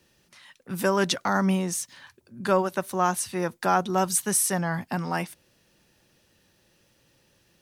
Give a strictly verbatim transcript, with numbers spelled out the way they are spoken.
Village armies go with the philosophy of God loves the sinner and life